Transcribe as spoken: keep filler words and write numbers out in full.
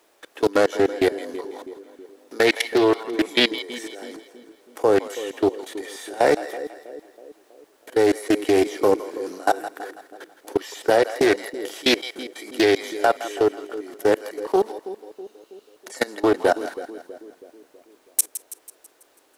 to measure the angle. Make sure the leading side points towards the side. Place the gauge over the mark. Push slightly and keep the gauge absolutely vertical. And we're done.